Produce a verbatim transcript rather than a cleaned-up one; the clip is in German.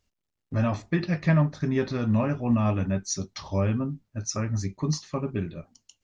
Wenn auf Bilderkennung trainierte neuronale Netze träumen, erzeugen sie kunstvolle Bilder.